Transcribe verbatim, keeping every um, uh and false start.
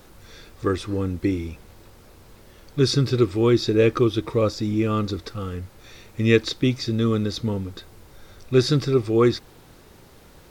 Verse one b. Listen to the voice that echoes across the eons of time, and yet speaks anew in this moment. Listen to the voice